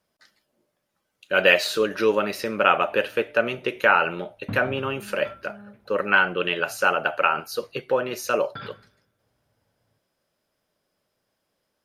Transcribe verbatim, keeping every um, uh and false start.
Adesso il giovane sembrava perfettamente calmo e camminò in fretta, tornando nella sala da pranzo e poi nel salotto.